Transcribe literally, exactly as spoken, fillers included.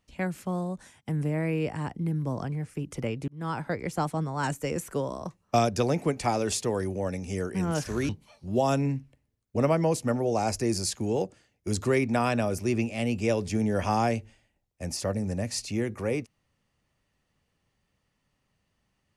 careful and very uh, nimble on your feet today. Do not hurt yourself on the last day of school. Uh, delinquent Tyler story warning here in Ugh. three, one. One of my most memorable last days of school, it was grade nine. I was leaving Annie Gale Junior High and starting the next year, grade